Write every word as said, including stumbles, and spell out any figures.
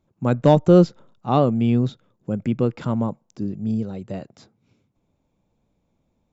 My daughters are amused when people come up to me like that